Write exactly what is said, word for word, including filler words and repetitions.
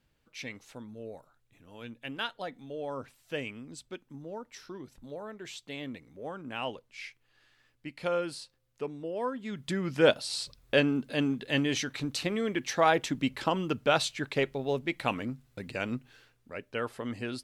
searching for more, you know, and, and not like more things, but more truth, more understanding, more knowledge. Because the more you do this, and, and, and as you're continuing to try to become the best you're capable of becoming, again, right there from his